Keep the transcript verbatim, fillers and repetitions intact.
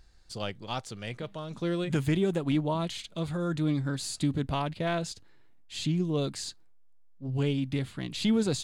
It's like lots of makeup on, clearly. The video that we watched of her doing her stupid podcast, she looks way different. She was a